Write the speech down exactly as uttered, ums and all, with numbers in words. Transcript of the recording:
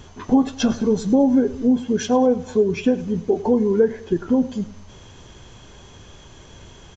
Podczas rozmowy usłyszałem w sąsiednim pokoju lekkie kroki.